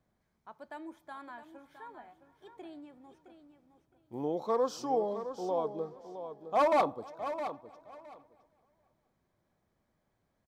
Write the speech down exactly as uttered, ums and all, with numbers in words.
А потому что она шершавая и трение в ножках. Ну хорошо, ну, хорошо. Ладно, ладно. А лампочка, а лампочка, а лампочка.